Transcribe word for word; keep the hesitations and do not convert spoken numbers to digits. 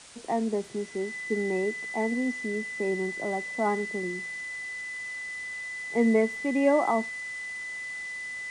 and businesses to make and receive payments electronically. In this video, I'll